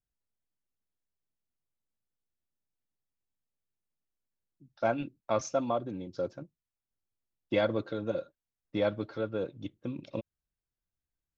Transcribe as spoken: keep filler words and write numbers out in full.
Ben aslen Mardinliyim zaten. Diyarbakır'da Diyarbakır'a da gittim.